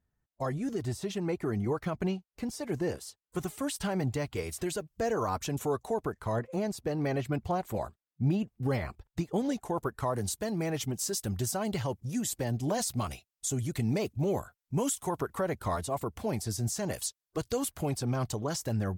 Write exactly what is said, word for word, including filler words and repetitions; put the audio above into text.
Are you the decision maker in your company? Consider this. For the first time in decades, there's a better option for a corporate card and spend management platform. Meet Ramp, the only corporate card and spend management system designed to help you spend less money so you can make more. Most corporate credit cards offer points as incentives, but those points amount to less than their